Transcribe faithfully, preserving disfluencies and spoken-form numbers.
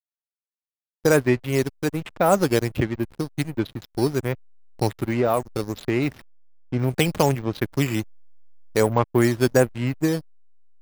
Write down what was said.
trazer dinheiro para dentro de casa, garantir a vida do seu filho, da sua esposa, né? Construir algo para vocês. E não tem para onde você fugir. É uma coisa da vida